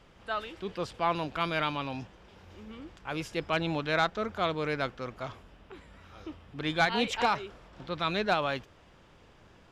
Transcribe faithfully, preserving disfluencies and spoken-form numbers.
Dali. Tuto s pánom kameramanom. Uh-huh. A vy ste pani moderátorka alebo redaktorka? Brigádnička? Aj, aj. To tam nedávajte.